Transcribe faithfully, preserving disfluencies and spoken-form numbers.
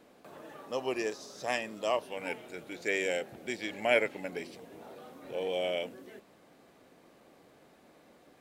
Nobody has signed off on it to say uh, this is my recommendation. So. Uh,